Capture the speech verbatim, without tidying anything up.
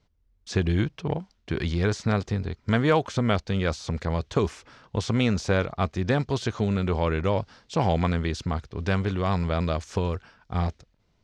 ser det ut då. Du ger ett snällt intryck. Men vi har också mött en gäst som kan vara tuff och som inser att i den positionen du har idag så har man en viss makt och den vill du använda för att